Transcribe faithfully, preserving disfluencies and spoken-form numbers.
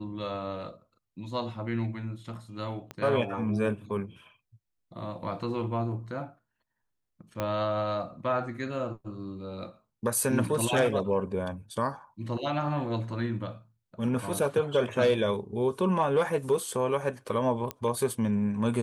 مصالحة بينه وبين الشخص ده طب وبتاع يا عم و... زي الفل. آه، واعتذروا لبعض وبتاع. فبعد كده ال- بس النفوس طلعنا شايلة بقى، برضه يعني، صح؟ طلعنا احنا الغلطانين بقى. والنفوس خلاص هتفضل شايلة، وطول ما الواحد، بص، هو الواحد طالما باصص من وجهة